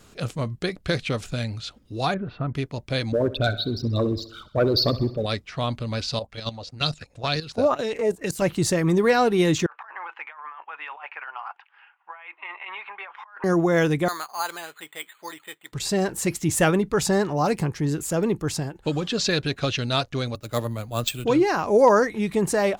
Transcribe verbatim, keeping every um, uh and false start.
And from a big picture of things, why do some people pay more taxes than others? Why do some people like Trump and myself pay almost nothing? Why is that? Well, it, it's like you say. I mean, the reality is you're a partner with the government, whether you like it or not, right? And, and you can be a partner where the government automatically takes forty, fifty percent, sixty, seventy percent. A lot of countries, it's seventy percent. But would you say it's because you're not doing what the government wants you to do? Well, yeah. Or you can say,